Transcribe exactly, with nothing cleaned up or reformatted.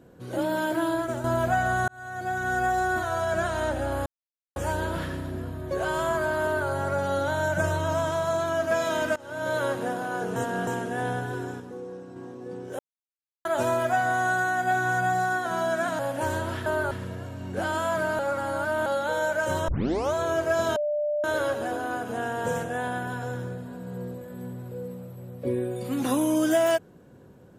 भूले